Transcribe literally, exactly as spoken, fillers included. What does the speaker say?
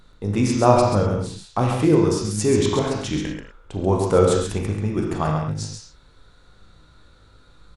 In these last moments, I feel the sincerest gratitude towards those who think of me with kindness.